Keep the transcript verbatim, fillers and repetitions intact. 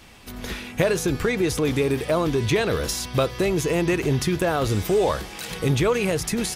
Hedison previously dated Ellen DeGeneres, but things ended in two thousand four, and Jody has two